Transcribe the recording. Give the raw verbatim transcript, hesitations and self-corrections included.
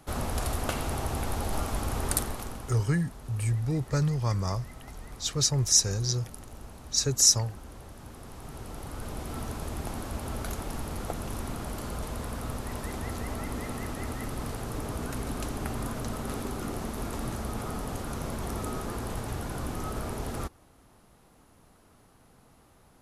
Rue du Beau Panorama, soixante-seize, sept cents